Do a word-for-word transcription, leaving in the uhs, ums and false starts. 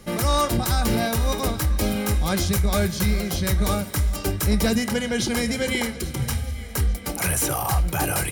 مرور بأهله عاشق عاشق شکار این جدید بریم بشنم ایدی بریم رضا براری